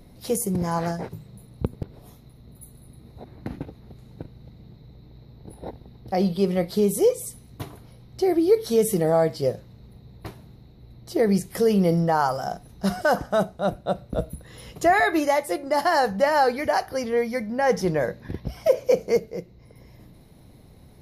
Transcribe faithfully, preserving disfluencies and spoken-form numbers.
Kissing Nala. Are you giving her kisses? Derby, you're kissing her, aren't you? Derby's cleaning Nala. Derby, that's enough. No, you're not cleaning her. You're nudging her.